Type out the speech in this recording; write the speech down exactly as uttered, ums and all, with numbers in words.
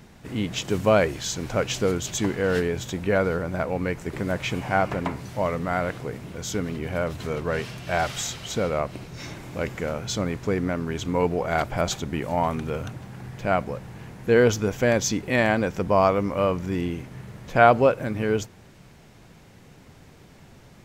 each device and touch those two areas together, and that will make the connection happen automatically, assuming you have the right apps set up. Like uh, Sony Play Memory's mobile app has to be on the tablet. There's the fancy N at the bottom of the tablet, and here's